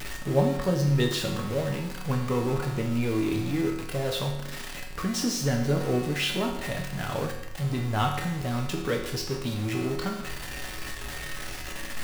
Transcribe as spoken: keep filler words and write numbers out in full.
One pleasant midsummer morning, when Borrok had been nearly a year at the castle, Princess Zenza overslept half an hour and did not come down to breakfast at the usual time.